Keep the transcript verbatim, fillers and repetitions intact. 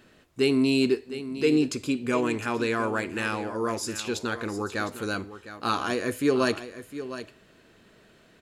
They need they need to keep going how they are right now, or else it's just not going to work out for them. Uh, I, I feel like